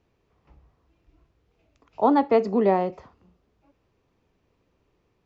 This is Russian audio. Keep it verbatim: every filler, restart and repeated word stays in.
он опять гуляет